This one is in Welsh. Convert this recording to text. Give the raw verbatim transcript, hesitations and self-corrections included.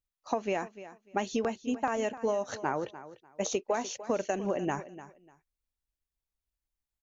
Cofia, mae hi wedi dau o'r gloch nawr, felly gwell cwrdd â nhw yna.